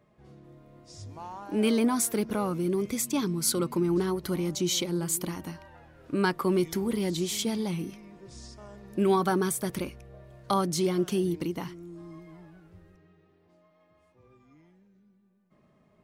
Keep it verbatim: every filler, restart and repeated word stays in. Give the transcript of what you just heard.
Nelle nostre prove non testiamo solo come un'auto reagisce alla strada, ma come tu reagisci a lei. Nuova Mazda tre, oggi anche ibrida.